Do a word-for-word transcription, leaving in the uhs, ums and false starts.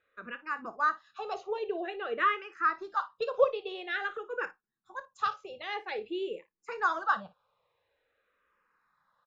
พนักงานบอกว่าให้มาช่วยดูให้หน่อยได้ไหมคะพี่ก็พี่ก็พูดดีๆนะแล้วเขาก็แบบเขาก็ชักสีหน้าใส่พี่ใช่น้องหรือเปล่าเนี่ย